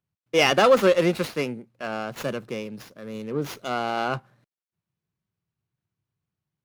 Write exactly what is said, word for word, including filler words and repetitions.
Yeah, that was a, an interesting uh, set of games. I mean, it was... Uh,